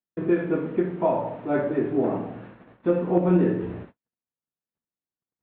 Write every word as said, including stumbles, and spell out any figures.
This is the gift box like this one. Just open it.